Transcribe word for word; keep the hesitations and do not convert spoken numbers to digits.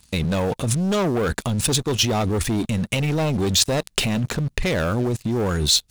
I know of no work on physical geography in any language that can compare with yours.